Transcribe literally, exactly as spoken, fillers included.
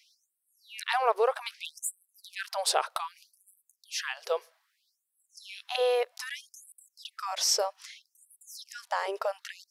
È un lavoro che mi diverte un sacco. Scelto. E durante il percorso, difficoltà incontrate?